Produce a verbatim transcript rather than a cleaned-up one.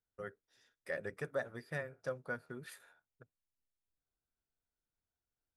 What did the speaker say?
rồi cả được kết bạn với Khang trong quá khứ.